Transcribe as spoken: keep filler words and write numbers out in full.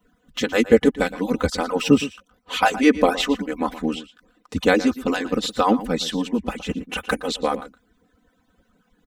چنئی پٮ۪ٹھ بنگلور گژھان اوسُس ہائی وے باسیو مےٚ محفوظ تِکیازِ فلائی اوورس تام پھسیوس بہٕ بجن ٹرکن منٛز باگ